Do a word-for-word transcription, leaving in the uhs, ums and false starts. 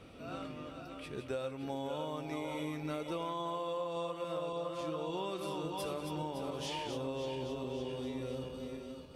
که درمانی ندارد جز تماشایت.